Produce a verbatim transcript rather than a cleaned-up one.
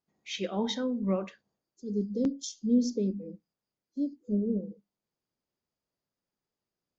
She also wrote for the Dutch newspaper Het Parool.